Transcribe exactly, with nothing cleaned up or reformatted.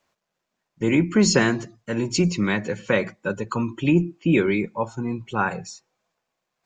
They represent a legitimate effect that a complete theory often implies.